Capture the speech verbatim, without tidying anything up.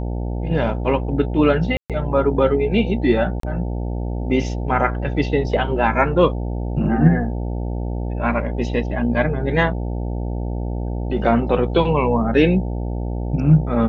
Iya, kalau kebetulan sih yang baru-baru ini itu ya kan bis marak efisiensi anggaran tuh. Hmm. Nah, marak efisiensi anggaran akhirnya di kantor itu ngeluarin hmm. uh,